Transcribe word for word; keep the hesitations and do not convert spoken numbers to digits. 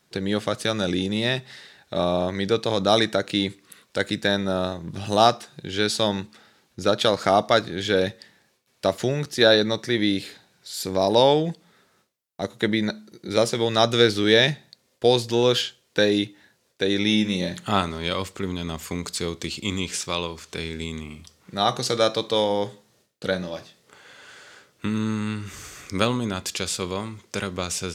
tie myofasciálne línie uh, mi do toho dali taký, taký ten uh, vhľad, že som začal chápať, že tá funkcia jednotlivých svalov ako keby za sebou nadväzuje pozdĺž tej, tej línie. Áno, je ovplyvnená funkciou tých iných svalov v tej línii. No ako sa dá toto trénovať? Hmm, veľmi nadčasovo. Treba sa